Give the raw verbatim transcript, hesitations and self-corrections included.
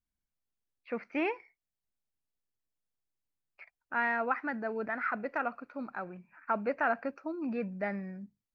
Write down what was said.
شفتيه؟ آه واحمد داوود، انا حبيت علاقتهم قوي، حبيت علاقتهم جدا.